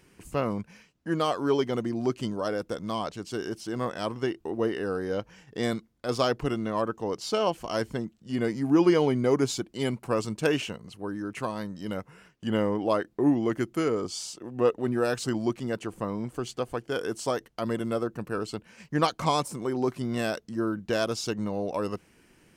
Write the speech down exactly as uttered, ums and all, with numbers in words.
phone, you're not really going to be looking right at that notch. It's a, it's in an out-of-the-way area. And as I put in the article itself, I think, you know, you really only notice it in presentations where you're trying, you know, you know, like, ooh, look at this. But when you're actually looking at your phone for stuff like that, it's like I made another comparison. You're not constantly looking at your data signal or the